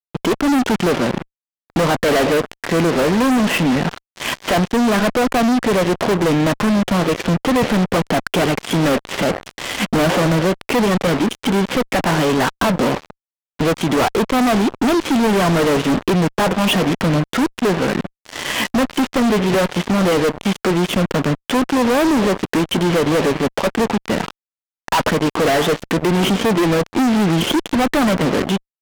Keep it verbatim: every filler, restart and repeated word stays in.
pendant toute le vol. Le rappel avec que le vol le non-fumeur. Samsung la rapporte à nous qu'elle a des problèmes n'a pas longtemps avec son téléphone portable Galaxy Note sept, mais informe avec que l'interdit utilise cet appareil-là à bord. Voici doit éteindre à lui, même s'il est en mode avion, il n'est pas branché à lui pendant tout le vol. Notre système de divertissement est à votre disposition pendant tout le vol et vous pouvez utiliser à lui avec votre propre écouteur. Après décollage, vous pouvez bénéficier des modes Easy Wi-Fi qui va permettre à votre